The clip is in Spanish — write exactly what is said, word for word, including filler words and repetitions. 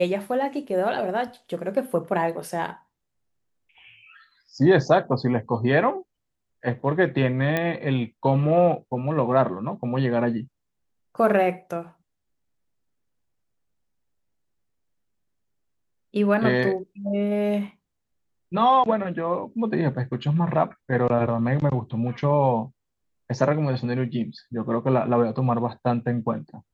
ella fue la que quedó, la verdad, yo creo que fue por algo, o sea, Sí, exacto. Si la escogieron es porque tiene el cómo, cómo lograrlo, ¿no? Cómo llegar allí. correcto. Y bueno, Eh, tú, eh, no, bueno, yo, como te dije, pues escucho más rap, pero la verdad me, me gustó mucho esa recomendación de New Jeans. Yo creo que la, la voy a tomar bastante en cuenta.